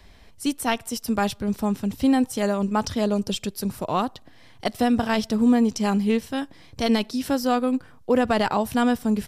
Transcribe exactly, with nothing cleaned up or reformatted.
Sie zeigt sich zum Beispiel in Form von finanzieller und materieller Unterstützung vor Ort, etwa im Bereich der humanitären Hilfe, der Energieversorgung oder bei der Aufnahme von